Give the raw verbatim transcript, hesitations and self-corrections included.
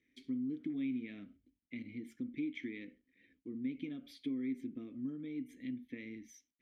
from Lithuania and his compatriot were making up stories about mermaids and fays.